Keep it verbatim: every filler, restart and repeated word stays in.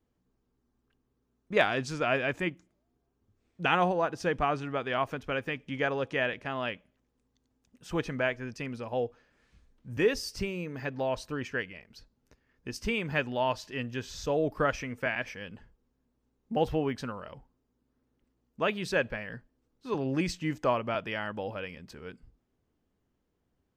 yeah, it's just I, I think not a whole lot to say positive about the offense, but I think you got to look at it kind of like switching back to the team as a whole. This team had lost three straight games. This team had lost in just soul-crushing fashion multiple weeks in a row. Like you said, Painter, this is the least you've thought about the Iron Bowl heading into it.